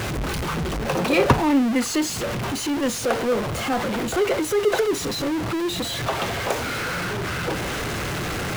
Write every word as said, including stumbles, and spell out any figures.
get on the system. You see this like little tablet here? It's like a, it's like a Genesis. So you just